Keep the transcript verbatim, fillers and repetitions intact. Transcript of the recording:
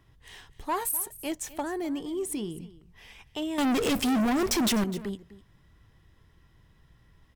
Plus, it's fun and easy. And if you want to join the Be